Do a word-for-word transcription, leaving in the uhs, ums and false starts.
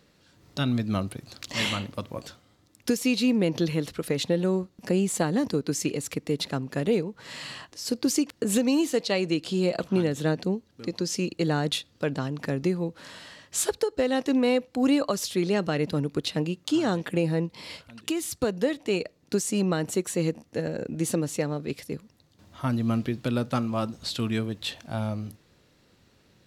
ਤਨਮਿਤ ਮਨਪ੍ਰੀਤ, ਮਿਹਰਬਾਨੀ ਬਹੁਤ ਬਹੁਤ। ਤੁਸੀਂ ਜੀ ਮੈਂਟਲ ਹੈਲਥ ਪ੍ਰੋਫੈਸ਼ਨਲ ਹੋ, ਕਈ ਸਾਲਾਂ ਤੋਂ ਤੁਸੀਂ ਇਸ ਖਿੱਤੇ 'ਚ ਕੰਮ ਕਰ ਰਹੇ ਹੋ, ਸੋ ਤੁਸੀਂ ਜ਼ਮੀਨੀ ਸੱਚਾਈ ਦੇਖੀ ਹੈ ਆਪਣੀ ਨਜ਼ਰਾਂ ਤੋਂ ਅਤੇ ਤੁਸੀਂ ਇਲਾਜ ਪ੍ਰਦਾਨ ਕਰਦੇ ਹੋ। ਸਭ ਤੋਂ ਪਹਿਲਾਂ ਤਾਂ ਮੈਂ ਪੂਰੇ ਆਸਟ੍ਰੇਲੀਆ ਬਾਰੇ ਤੁਹਾਨੂੰ ਪੁੱਛਾਂਗੀ, ਕੀ ਆંકੜੇ ਹਨ, ਕਿਸ ਪੱਧਰ 'ਤੇ ਤੁਸੀਂ ਮਾਨਸਿਕ ਸਿਹਤ ਦੀ ਸਮੱਸਿਆਵਾਂ ਵੇਖਦੇ ਹੋ? ਹਾਂਜੀ ਮਨਪ੍ਰੀਤ, ਪਹਿਲਾਂ ਧੰਨਵਾਦ ਸਟੂਡੀਓ ਵਿੱਚ